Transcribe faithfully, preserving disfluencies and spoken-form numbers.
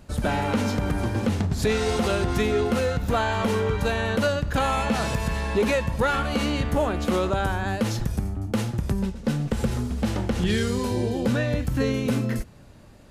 Spat. Seal the deal with flowers and a card. You get brownie points for that. You may think